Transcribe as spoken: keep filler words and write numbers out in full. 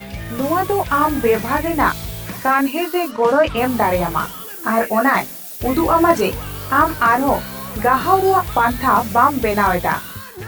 ᱱᱚᱣᱟ ᱫᱚ ᱟᱢ ᱵᱮᱵᱷᱟᱨ ᱨᱮᱱᱟᱜ ᱥᱟᱱᱦᱮᱲ ᱨᱮ ᱜᱚᱲᱚᱭ ᱮᱢ ᱫᱟᱲᱮᱭᱟᱢᱟ ᱟᱨ ᱚᱱᱟᱭ ᱩᱫᱩᱜ ᱟᱢᱟ ᱡᱮ ᱟᱢ ᱟᱨᱦᱚᱸ ᱜᱟᱦᱟᱣ ᱨᱮᱭᱟᱜ ᱯᱟᱱᱛᱷᱟ ᱵᱟᱢ ᱵᱮᱱᱟᱣ ᱮᱫᱟ ᱾